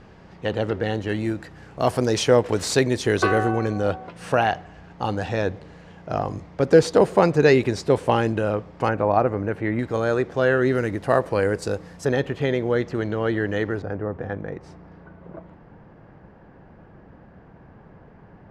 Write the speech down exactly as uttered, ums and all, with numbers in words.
You had to have a banjo uke. Often they show up with signatures of everyone in the frat on the head. Um, but they're still fun today. You can still find uh, find a lot of them. And if you're a ukulele player or even a guitar player, it's, a, it's an entertaining way to annoy your neighbors and or bandmates.